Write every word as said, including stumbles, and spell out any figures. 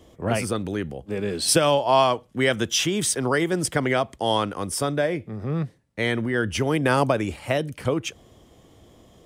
Right. This is unbelievable. It is. So uh, we have the Chiefs and Ravens coming up on, on Sunday. Mm-hmm. And we are joined now by the head coach